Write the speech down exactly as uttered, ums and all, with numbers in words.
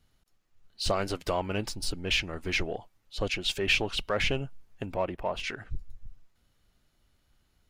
Signs of dominance and submission are visual, such as facial expression and body posture.